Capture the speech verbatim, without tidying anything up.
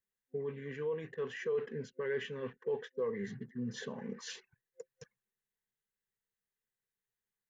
He would usually tell short inspirational folk stories between songs.